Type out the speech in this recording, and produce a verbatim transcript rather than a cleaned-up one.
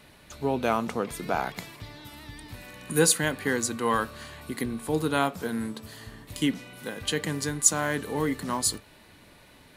to roll down towards the back. This ramp here is a door. You can fold it up and keep the chickens inside, or you can also